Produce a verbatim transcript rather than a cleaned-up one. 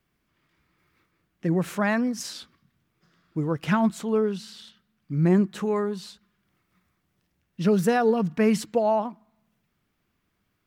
They were friends. We were counselors, mentors. José loved baseball.